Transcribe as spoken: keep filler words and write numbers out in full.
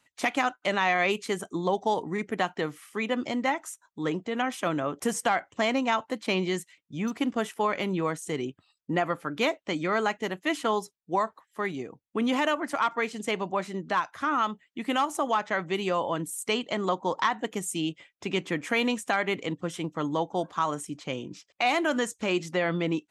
Check out N I R H's Local Reproductive Freedom Index, linked in our show note, to start planning out the changes you can push for in your city. Never forget that your elected officials work for you. When you head over to operation save abortion dot com, you can also watch our video on state and local advocacy to get your training started in pushing for local policy change. And on this page, there are many